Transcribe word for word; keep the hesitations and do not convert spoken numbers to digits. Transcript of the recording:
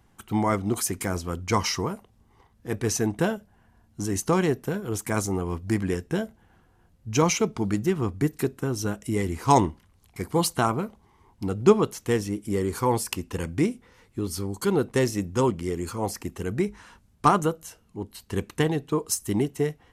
като моят внук се казва Джошуа, е песента за историята, разказана в Библията. Джошуа победи в битката за Йерихон. Какво става? Надуват тези йерихонски тръби и от звука на тези дълги йерихонски тръби падат от трептенето стените